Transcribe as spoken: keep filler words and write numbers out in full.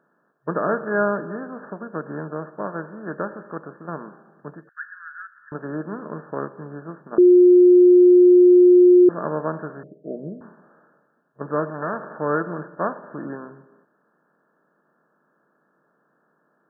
Und als er Jesus vorübergehen sah, sprach er, siehe, das ist Gottes Lamm. Und die zwei Jünger hörten ihn reden und folgten Jesus nach. Jesus aber wandte sich um und sah sie nachfolgen und sprach zu ihnen,